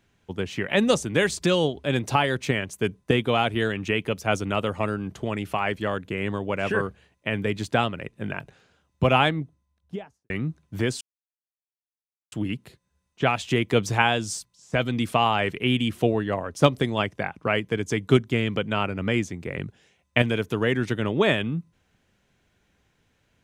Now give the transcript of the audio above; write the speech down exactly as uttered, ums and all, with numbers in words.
this year. And listen, there's still an entire chance that they go out here and Jacobs has another one hundred twenty-five yard game or whatever, sure. and they just dominate in that. But I'm guessing this week, Josh Jacobs has seventy-five, eighty-four yards, something like that, right? That it's a good game, but not an amazing game. And that if the Raiders are going to win,